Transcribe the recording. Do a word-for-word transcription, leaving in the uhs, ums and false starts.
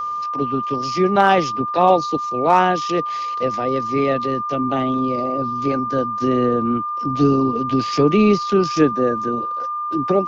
os produtos regionais, do calço, folagem, vai haver também a venda de, de, dos chouriços, de, de, pronto,